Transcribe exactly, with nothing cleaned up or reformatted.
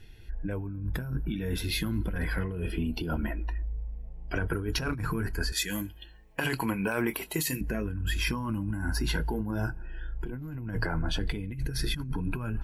la voluntad y la decisión para dejarlo definitivamente. Para aprovechar mejor esta sesión, es recomendable que estés sentado en un sillón o una silla cómoda, pero no en una cama, ya que en esta sesión puntual